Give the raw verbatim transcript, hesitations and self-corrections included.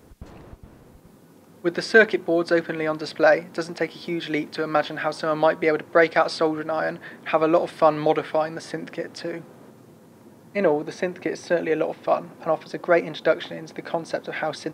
With the circuit boards openly on display, it doesn't take a huge leap to imagine how someone might be able to break out a soldering iron and have a lot of fun modifying the synth kit too. In all, the synth kit is certainly a lot of fun and offers a great introduction into the concept of how synth